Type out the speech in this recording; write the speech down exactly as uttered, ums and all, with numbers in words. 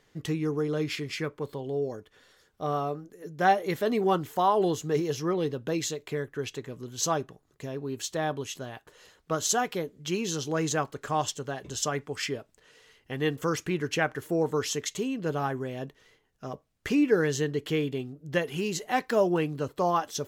into your relationship with the Lord. Um, that if anyone follows me is really the basic characteristic of the disciple. Okay, we've established that. But second, Jesus lays out the cost of that discipleship. And in First Peter chapter four, verse sixteen that I read, uh, Peter is indicating that he's echoing the thoughts of